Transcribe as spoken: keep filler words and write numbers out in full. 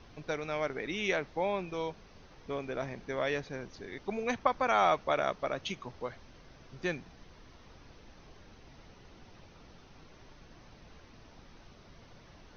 montar una barbería al fondo, donde la gente vaya a hacer, es como un spa para, para, para chicos, pues, ¿entiendes?